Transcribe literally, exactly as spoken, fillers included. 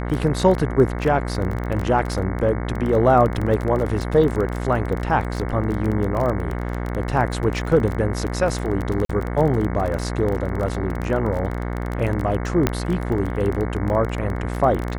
He consulted with Jackson, and Jackson begged to be allowed to make one of his favorite flank attacks upon the Union Army, attacks which could have been successfully delivered only by a skilled and resolute general, and by troops equally able to march and to fight.